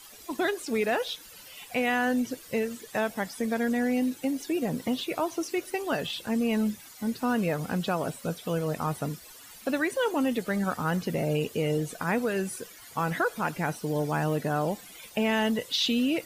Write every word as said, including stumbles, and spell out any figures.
learn Swedish and is a practicing veterinarian in Sweden. And she also speaks English. I mean, I'm telling you, I'm jealous. That's really, really awesome. But the reason I wanted to bring her on today is I was on her podcast a little while ago, and she